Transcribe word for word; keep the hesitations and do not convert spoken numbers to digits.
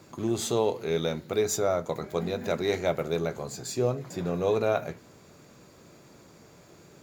Incluso eh, la empresa correspondiente arriesga a perder la concesión si no logra